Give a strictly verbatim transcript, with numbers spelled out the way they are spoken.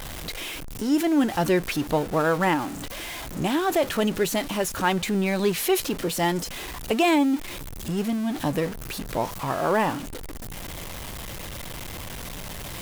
even when other people were around. Now that twenty percent has climbed to nearly fifty percent, again, even when other people are around.